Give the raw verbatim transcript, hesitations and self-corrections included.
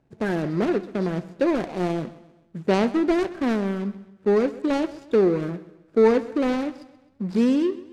find merch from our store at Zazzle.com forward slash store forward slash G